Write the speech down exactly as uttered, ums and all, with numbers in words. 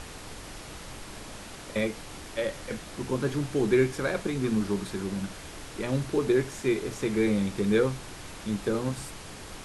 É, é, é por conta de um poder que você vai aprender no jogo você jogando. É um poder que você, você ganha, entendeu? Então